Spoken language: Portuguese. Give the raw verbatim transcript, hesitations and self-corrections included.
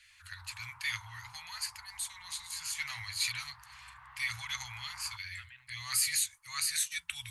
Cara, tirando terror, romance também não sou nosso de assistir não, mas tirando terror e romance, velho, eu assisto, eu assisto de tudo.